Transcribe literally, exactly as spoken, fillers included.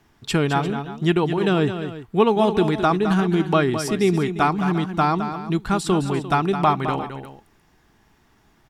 Trời nắng, nhiệt độ mỗi nơi. Wollongong từ mười tám đến hai mươi bảy, Sydney mười tám đến hai mươi tám, Newcastle mười tám đến ba mươi độ.